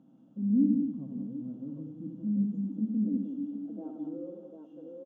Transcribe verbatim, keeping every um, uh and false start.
A new couple, however, was given information about rural